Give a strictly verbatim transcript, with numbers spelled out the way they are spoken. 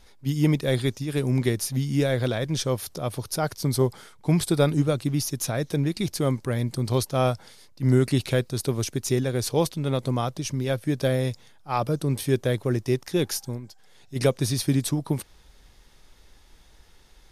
wie ihr mit euren Tieren umgeht, wie ihr eure Leidenschaft einfach zeigt und so, kommst du dann über eine gewisse Zeit dann wirklich zu einem Brand und hast da die Möglichkeit, dass du was Spezielleres hast und dann automatisch mehr für deine Arbeit und für deine Qualität kriegst. Und ich glaube, das ist für die Zukunft